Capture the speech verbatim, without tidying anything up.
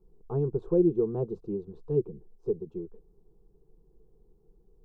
"I am persuaded your Majesty is mistaken," said the Duke.